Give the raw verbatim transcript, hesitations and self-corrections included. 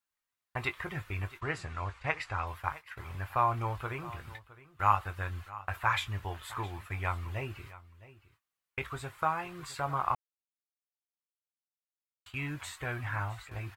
And it could have been a prison or textile factory in the far north of England, rather than a fashionable school for young ladies. It was a fine summer afternoon. A huge stone house lay